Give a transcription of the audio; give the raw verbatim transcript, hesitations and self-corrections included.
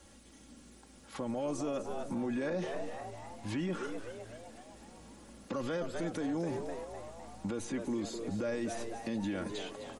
Famosa mulher, vir. Provérbios trinta e um, versículos dez em diante.